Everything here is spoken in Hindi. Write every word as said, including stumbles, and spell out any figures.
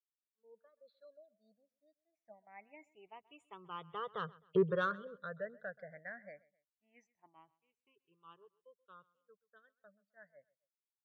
मोगादिशु में बीबीसी की सोमालिया सेवा के संवाददाता इब्राहिम अदन का कहना है कि इस धमाके से इमारत को काफी नुकसान पहुंचा है।